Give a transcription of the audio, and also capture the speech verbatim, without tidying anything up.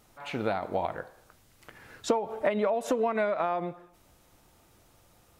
capture that water. So, and you also want to um,